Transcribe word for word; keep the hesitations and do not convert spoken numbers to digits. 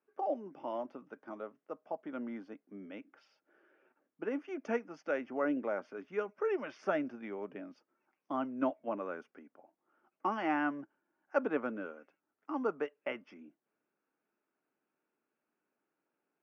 form part of the kind of the popular music mix. But if you take the stage wearing glasses, you're pretty much saying to the audience, I'm not one of those people. I am a bit of a nerd. I'm a bit edgy.